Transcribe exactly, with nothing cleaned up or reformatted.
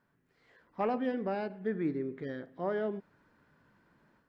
حالا بیایم باید ببینیم که آیا